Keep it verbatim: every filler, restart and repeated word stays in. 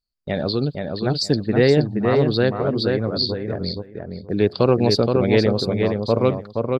يعني اظن يعني اظن نفس البدايه هم عملوا زيك وقالوا زينا بالظبط يعني. اللي يتخرج اللي مثلا في يتخرج مجالي مثلا في مثلا لو مجالي مثلا لو اتخرج اتخرج